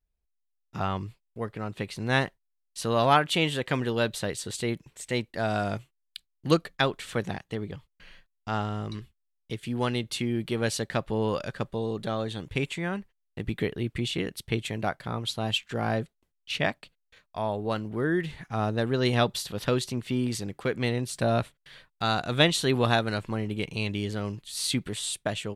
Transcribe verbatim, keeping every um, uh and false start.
Um, working on fixing that. So a lot of changes are coming to the website. So stay, stay, uh, look out for that. There we go. Um, if you wanted to give us a couple, a couple dollars on Patreon, it'd be greatly appreciated. It's patreon.com slash drive check, all one word. Uh, that really helps with hosting fees and equipment and stuff. Uh, eventually we'll have enough money to get Andy his own super special